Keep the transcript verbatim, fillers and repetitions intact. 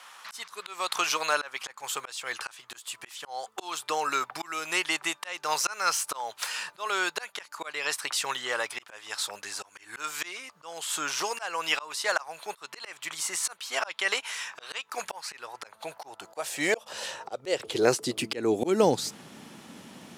Titre de votre journal avec la consommation et le trafic de stupéfiants en hausse dans le Boulonnais. Les détails dans un instant. Dans le Dunkerquois, les restrictions liées à la grippe aviaire sont désormais levées. Dans ce journal, on ira aussi à la rencontre d'élèves du lycée Saint-Pierre à Calais, récompensés lors d'un concours de coiffure. À Berck, l'Institut Callot relance